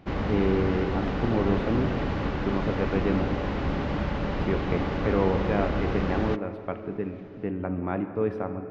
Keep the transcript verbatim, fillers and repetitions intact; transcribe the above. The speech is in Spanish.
Eh, hace como dos años fuimos a hacer relleno, sí, ok, pero o sea, que teníamos las partes del, del animal y todo, y estábamos